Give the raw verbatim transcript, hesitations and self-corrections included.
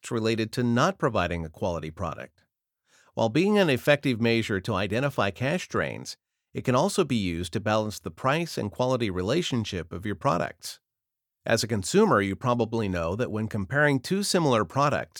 risks related to not providing a quality product. While being an effective measure to identify cash drains, it can also be used to balance the price and quality relationship of your products. As a consumer, you probably know that when comparing two similar products,